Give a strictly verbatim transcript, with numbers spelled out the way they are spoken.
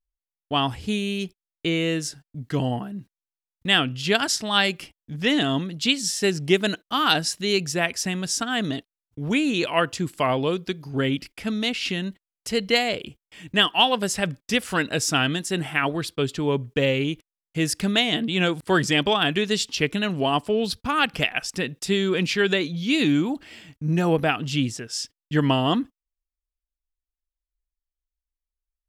while he is gone. Now, just like them, Jesus has given us the exact same assignment. We are to follow the Great Commission today. Now, all of us have different assignments in how we're supposed to obey his command. You know, for example, I do this Chicken and Waffles podcast to, to ensure that you know about Jesus. Your mom